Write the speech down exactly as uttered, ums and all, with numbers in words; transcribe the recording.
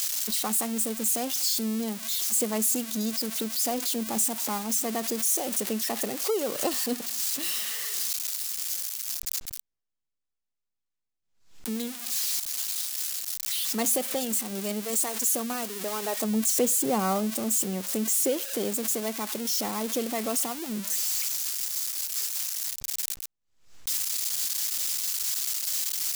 Vou te passar a receita certinha. Você vai seguir tudo, tudo certinho, passo a passo. Vai dar tudo certo. Você tem que ficar tranquila. Mas você pensa, amiga, aniversário do seu marido é uma data muito especial. Então, assim, eu tenho certeza que você vai caprichar e que ele vai gostar muito.